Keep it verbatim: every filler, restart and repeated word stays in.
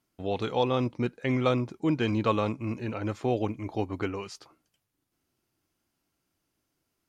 wurde Irland mit England und den Niederlanden in eine Vorrundengruppe gelost.